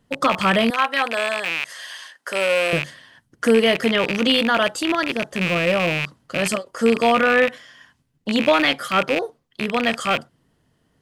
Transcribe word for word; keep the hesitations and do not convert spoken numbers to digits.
효과 발행하면은 그 그게 그냥 우리나라 티머니 같은 거예요. 그래서 그거를 이번에 가도 이번에 가